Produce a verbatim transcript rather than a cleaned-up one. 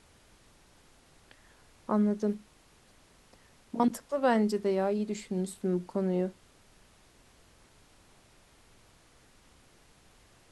Anladım. Mantıklı bence de ya. İyi düşünmüşsün bu konuyu.